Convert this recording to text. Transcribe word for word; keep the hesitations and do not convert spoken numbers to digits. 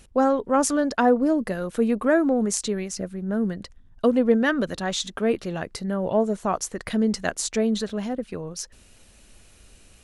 Well, Rosalind, I will go, for you grow more mysterious every moment. Only remember that I should greatly like to know all the thoughts that come into that strange little head of yours.